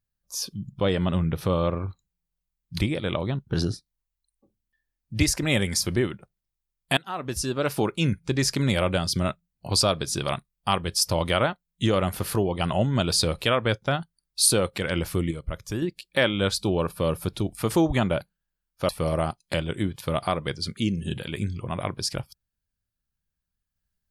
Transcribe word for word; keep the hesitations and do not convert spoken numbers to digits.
vad är man under för del i lagen? Precis. Diskrimineringsförbud. En arbetsgivare får inte diskriminera den som är hos arbetsgivaren. Arbetstagare gör en förfrågan om eller söker arbete, söker eller fullgör praktik eller står för förto- förfogande för att föra eller utföra arbete som inhyrd eller inlånad arbetskraft.